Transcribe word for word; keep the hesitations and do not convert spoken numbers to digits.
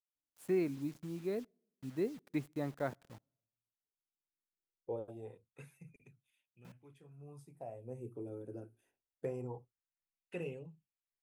C. Luis Miguel. D. Cristian Castro. Oye, no escucho música de México, la verdad, pero creo.